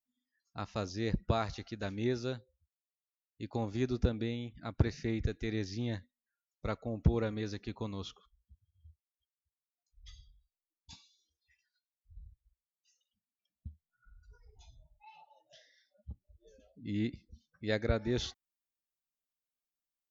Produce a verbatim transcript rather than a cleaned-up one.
a fazer parte aqui da mesa e convido também a prefeita Terezinha para compor a mesa aqui conosco. E, e agradeço